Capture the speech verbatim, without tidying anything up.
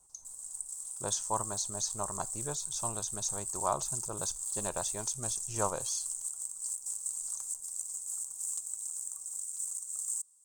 Les formes més normatives són les més habituals entre les generacions més joves.